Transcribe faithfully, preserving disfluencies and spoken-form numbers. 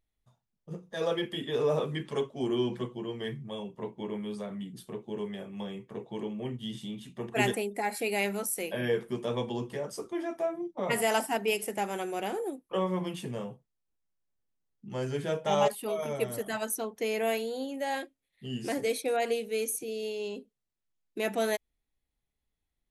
Ela me, pe- ela me procurou, procurou meu irmão, procurou meus amigos, procurou minha mãe, procurou um monte de gente, porque eu Pra já, tentar chegar em você. é, porque eu tava bloqueado, só que eu já tava, Mas ó, ela sabia que você tava namorando? provavelmente não, mas eu já Ela tava, achou que, tipo, você tava solteiro ainda, mas isso, deixa eu ali ver se minha panela.